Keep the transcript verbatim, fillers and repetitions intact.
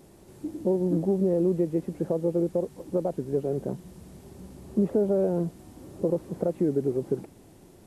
Bo głównie ludzie, dzieci przychodzą, żeby to zobaczyć zwierzęta. Myślę, że po prostu straciłyby dużo cyrki.